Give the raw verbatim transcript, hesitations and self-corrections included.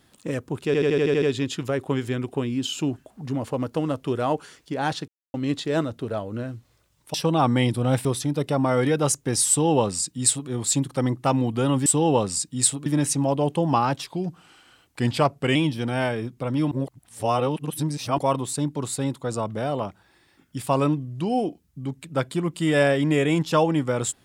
É, porque a, a gente vai convivendo com isso de uma forma tão natural que acha que realmente é natural, né? Funcionamento, né? Eu sinto que a maioria das pessoas, isso eu sinto que também está mudando, pessoas, isso vive nesse modo automático, que a gente aprende, né? Para mim, um fora, eu concordo cem por cento com a Isabela, e falando do, do, daquilo que é inerente ao universo.